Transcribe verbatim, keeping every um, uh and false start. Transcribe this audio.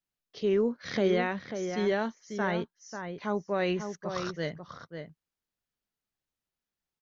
Cyw, chaea, suo, saets, cowbois, gochdy.